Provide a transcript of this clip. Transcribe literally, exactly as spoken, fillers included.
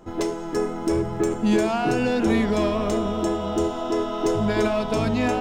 y al rigor del otoño.